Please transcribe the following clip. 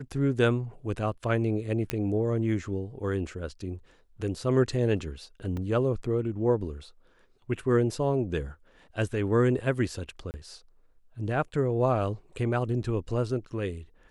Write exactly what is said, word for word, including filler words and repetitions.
through them without finding anything more unusual or interesting than summer tanagers and yellow-throated warblers, which were in song there, as they were in every such place, and after a while came out into a pleasant glade,